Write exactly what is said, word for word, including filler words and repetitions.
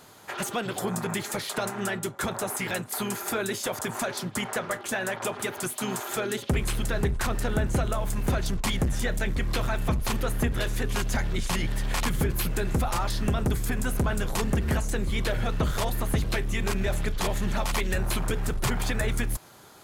Hast meine Runde nicht verstanden, nein, du konterst hier rein zu. Völlig auf dem falschen Beat, aber Kleiner, glaub, jetzt bist du völlig. Bringst du deine Konterlines alle auf dem falschen Beat? Ja, dann gib doch einfach zu, dass dir Dreivierteltakt nicht liegt. Wie willst du denn verarschen, Mann? Du findest meine Runde krass, denn jeder hört doch raus, dass ich bei dir nen Nerv getroffen hab. Wen nennst du bitte Püppchen, ey, willst